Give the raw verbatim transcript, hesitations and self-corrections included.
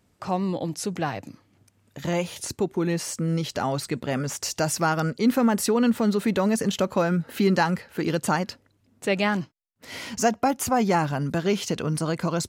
kommen, um zu bleiben. Rechtspopulisten nicht ausgebremst. Das waren Informationen von Sophie Donges in Stockholm. Vielen Dank für Ihre Zeit. Sehr gern. Seit bald zwei Jahren berichtet unsere Korrespondentin